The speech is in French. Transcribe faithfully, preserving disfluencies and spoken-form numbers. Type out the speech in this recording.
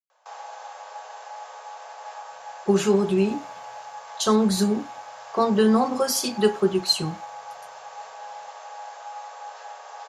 Aujourd'hui, Changzhou compte de nombreux sites de production.